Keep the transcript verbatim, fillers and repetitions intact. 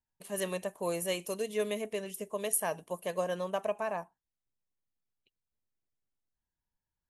fazer muita coisa e todo dia eu me arrependo de ter começado, porque agora não dá pra parar.